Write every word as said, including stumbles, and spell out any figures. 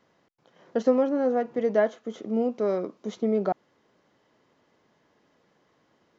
А что можно назвать передачу почему-то пусть не мигает.